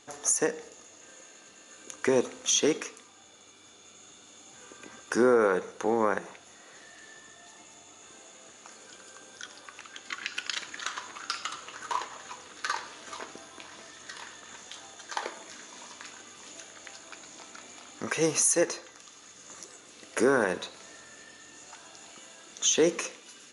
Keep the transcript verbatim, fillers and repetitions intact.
Sit. Good. Shake. Good boy. Okay, sit. Good. Shake.